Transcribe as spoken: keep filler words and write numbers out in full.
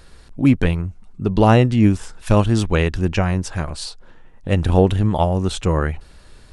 Weeping, the blind youth felt his way to the giant's house, and told him all the story.